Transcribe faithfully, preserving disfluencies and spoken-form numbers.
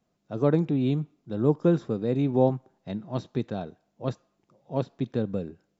According to him, the locals were very warm and hospital, hospitable.